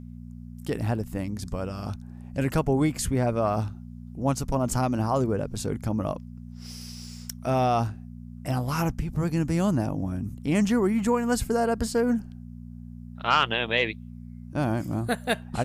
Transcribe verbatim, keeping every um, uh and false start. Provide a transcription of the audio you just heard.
getting ahead of things, but uh, in a couple weeks we have a Once Upon a Time in Hollywood episode coming up. Uh, and a lot of people are going to be on that one. Andrew, are you joining us for that episode? I don't know, maybe. All right, well. I